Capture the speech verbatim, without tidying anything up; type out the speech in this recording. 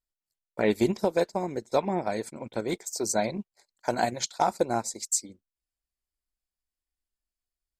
Bei Winterwetter mit Sommerreifen unterwegs zu sein, kann eine Strafe nach sich ziehen.